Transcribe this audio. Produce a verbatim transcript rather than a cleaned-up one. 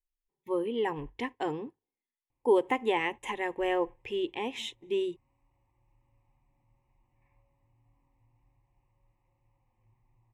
với lòng trắc ẩn của tác giả Tara Well, P H D.